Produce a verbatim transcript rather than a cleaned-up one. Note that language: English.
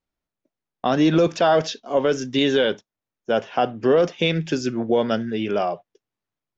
And he looked out over the desert that had brought him to the woman he loved.